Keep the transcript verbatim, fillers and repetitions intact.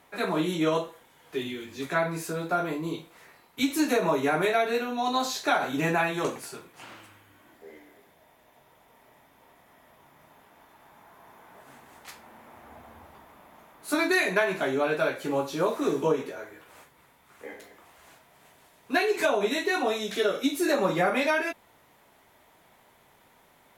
でもいいよっていう時間にするためにいつでもやめられるものしか入れないようにするんです。それで何か言われたら気持ちよく動いてあげる。何かを入れてもいいけどいつでもやめられる